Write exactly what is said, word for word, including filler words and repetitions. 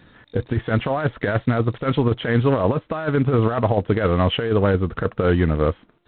It's decentralized, gas, and has the potential to change the world. Let's dive into this rabbit hole together, and I'll show you the ways of the crypto universe.